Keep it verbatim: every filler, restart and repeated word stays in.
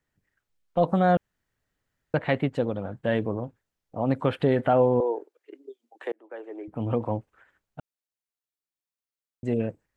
তখন আর খাইতে ইচ্ছা করে না, যাই বলো। অনেক কষ্টে তাও এই মুখে ঢুকাই ফেলি কোন রকম, যে